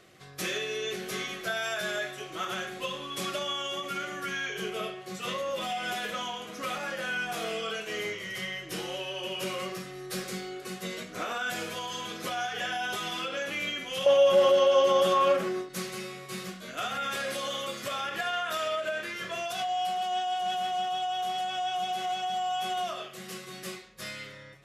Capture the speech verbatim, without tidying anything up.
Take me back to my boat on the river, so I don't cry out anymore. I won't cry out anymore. I won't cry out anymore.